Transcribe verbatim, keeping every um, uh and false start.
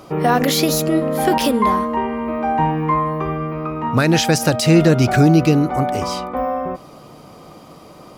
Hörgeschichten für Kinder. Meine Schwester Tilda, die Königin und ich.